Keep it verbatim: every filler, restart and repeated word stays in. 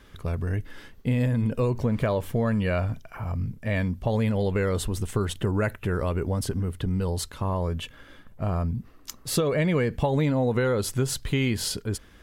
Library in Oakland, California, um, and Pauline Oliveros was the first director of it once it moved to Mills College. Um, so anyway, Pauline Oliveros, this piece is